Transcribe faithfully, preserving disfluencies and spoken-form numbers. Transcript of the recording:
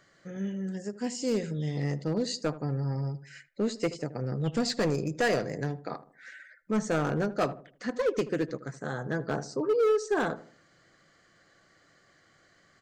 うーん、難しいよね。どうしたかな。どうしてきたかな。まあ確かにいたよね、なんか。まあさ、なんか、叩いてくるとかさ、なんかそういうさ、